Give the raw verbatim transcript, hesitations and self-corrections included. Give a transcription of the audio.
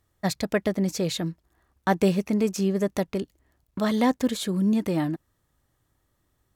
നഷ്ടപ്പെട്ടതിനുശേഷം അദ്ദേഹത്തിൻറെ ജീവിതത്തട്ടിൽ വല്ലാത്തൊരു ശൂന്യതയാണ്.